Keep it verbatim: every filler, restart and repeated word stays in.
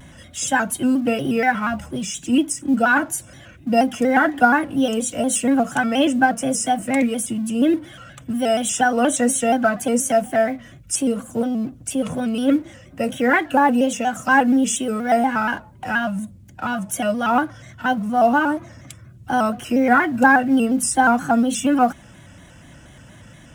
שתו בעיר הפלישתית גת. בקריית גת יש עשרים וחמישה בתי ספר יסודיים ו-שלוש עשרה בתי ספר תיכון, תיכוניים. בקריית גת יש אחד משיעורי האבטלה הגבוהה. קריית גת נמצא חמישים